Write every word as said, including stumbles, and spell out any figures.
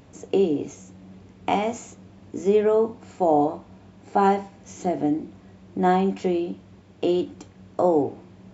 is S zero four five seven nine three eight O.